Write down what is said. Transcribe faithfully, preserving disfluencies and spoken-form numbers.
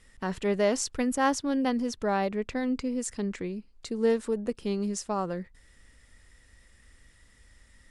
After this, Prince Asmund and his bride returned to his country to live with the king his father.